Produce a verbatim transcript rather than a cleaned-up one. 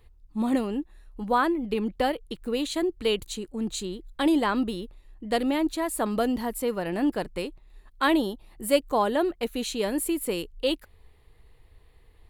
म्हणून वान Deemter equation प्लेटची उंची आणि लांबी दरम्यानच्या संबंधाचे वर्णन करते आणि जे कॉलम एफिशिअंसीचे एक